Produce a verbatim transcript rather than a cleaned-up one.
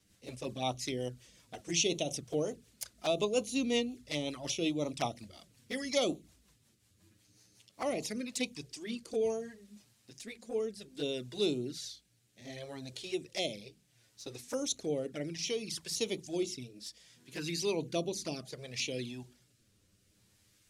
info box here. I appreciate that support. Uh, but let's zoom in, and I'll show you what I'm talking about. Here we go. All right, so I'm going to take the three chord, the three chords of the blues, and we're in the key of A. So the first chord, but I'm going to show you specific voicings because these little double stops I'm going to show you